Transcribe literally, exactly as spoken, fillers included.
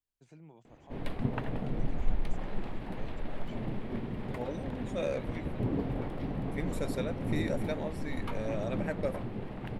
الفيلم ببقى فرحان بيه قد كده حمسني لغاية ما والله مس- في في مسلسلات، في افلام قصدي، آه، انا بحب